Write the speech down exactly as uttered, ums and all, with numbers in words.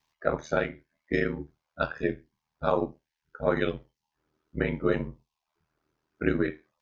gawsai, giw, achub, pawb, coil, mengwyn, friwydd.